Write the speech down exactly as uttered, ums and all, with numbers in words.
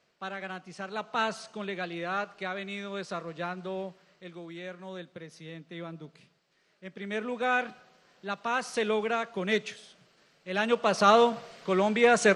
para garantizar la paz con legalidad que ha venido desarrollando el gobierno del presidente Iván Duque. En primer lugar, la paz se logra con hechos. El año pasado, Colombia se